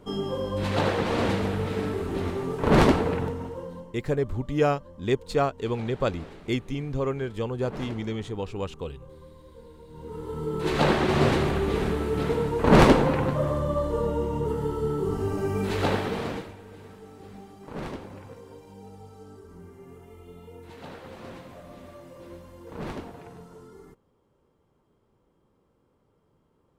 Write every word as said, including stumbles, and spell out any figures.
এখানে ভুটিয়া, লেপচা এবং নেপালি এই তিন ধরনের জনজাতি মিলেমিশে বসবাস করেন।